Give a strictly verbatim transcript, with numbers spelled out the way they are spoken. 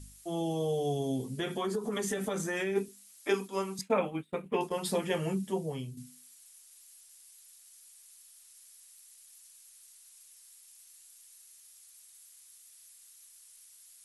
O depois eu comecei a fazer pelo plano de saúde, só que pelo plano de saúde é muito ruim.